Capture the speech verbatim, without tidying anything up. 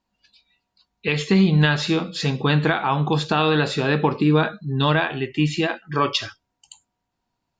Este gimnasio se encuentra a un costado de la Ciudad Deportiva Nora Leticia Rocha.